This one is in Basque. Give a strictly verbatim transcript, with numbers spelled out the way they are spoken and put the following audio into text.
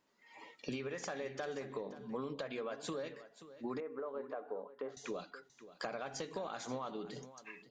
Librezale taldeko boluntario batzuek gure blogetako testuak kargatzeko asmoa dute.